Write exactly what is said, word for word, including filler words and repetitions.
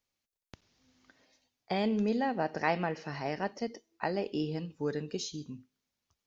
Ann Miller war dreimal verheiratet, alle Ehen wurden geschieden.